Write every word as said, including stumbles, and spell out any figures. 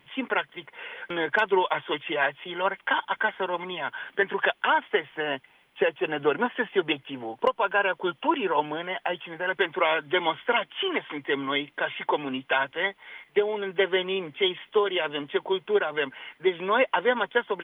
simt practic în cadrul asociațiilor ca acasă România. Pentru că asta este ceea ce ne dorim, asta este obiectivul. Propagarea culturii române aici în Italia pentru a demonstra cine suntem noi ca și comunitate, de unde devenim, ce istorie avem, ce cultură avem. Deci noi avem această